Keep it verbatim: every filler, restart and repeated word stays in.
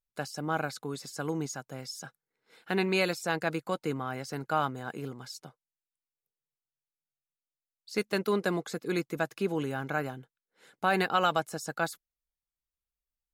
tässä marraskuisessa lumisateessa. Hänen mielessään kävi kotimaa ja sen kaamea ilmasto. Sitten tuntemukset ylittivät kivuliaan rajan. Paine alavatsassa kasvoi.